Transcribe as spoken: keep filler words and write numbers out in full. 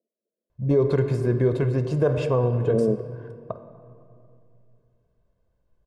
Bir oturup izle, bir oturup izle. Cidden pişman olmayacaksın. Evet.